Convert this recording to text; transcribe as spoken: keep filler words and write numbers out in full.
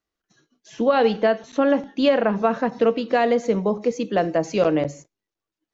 Su hábitat son las tierras bajas tropicales en bosques y plantaciones.